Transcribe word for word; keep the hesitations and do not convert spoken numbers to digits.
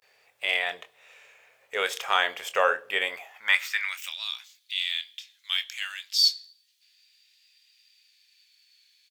and it was time to start getting mixed in with the law. And my parents